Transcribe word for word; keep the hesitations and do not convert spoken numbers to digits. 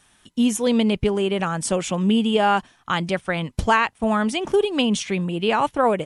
easily manipulated on social media, on different platforms, including mainstream media. I'll throw it